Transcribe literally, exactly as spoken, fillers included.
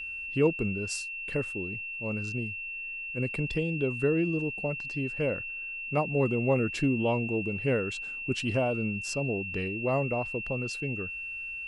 He opened this carefully on his knee, and it contained a very little quantity of hair, not more than one or two long golden hairs, which he had in some old day wound off upon his finger.